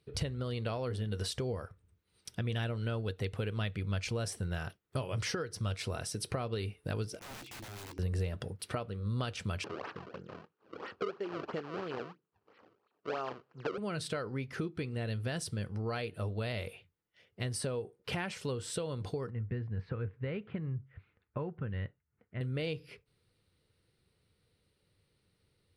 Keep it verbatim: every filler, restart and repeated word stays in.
ten million dollars into the store. I mean, I don't know what they put. It might be much less than that. Oh, I'm sure it's much less. It's probably, that was an example. It's probably much, much less. But if they use ten million dollars, well, they want to start recouping that investment right away. And so cash flow is so important in business. So if they can open it and make